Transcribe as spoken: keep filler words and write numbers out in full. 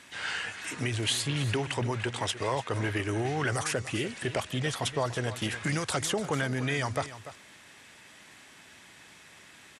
Mais aussi d'autres modes de transport comme le vélo, la marche à pied, fait partie des transports alternatifs. Une autre action qu'on a menée en partie